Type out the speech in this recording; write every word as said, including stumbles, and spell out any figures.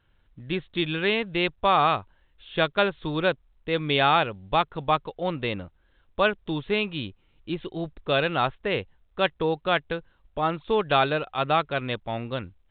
डिस्टिलरें दे भाऽ, शकल-सूरत ते म्यार बक्ख-बक्ख होंदे न, पर तुसें गी इस उपकरण आस्तै घट्टोघट्ट पंज सौ डालर अदा करने पौङन।